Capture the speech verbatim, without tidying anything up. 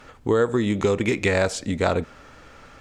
Wherever you go to get gas, you got to